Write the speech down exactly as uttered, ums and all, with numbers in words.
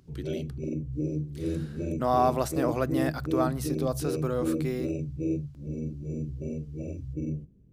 být líp. No a vlastně ohledně aktuální situace zbrojovky,